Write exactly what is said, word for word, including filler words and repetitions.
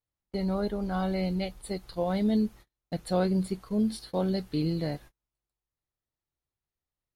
Wenn neuronale Netze träumen, erzeugen sie kunstvolle Bilder.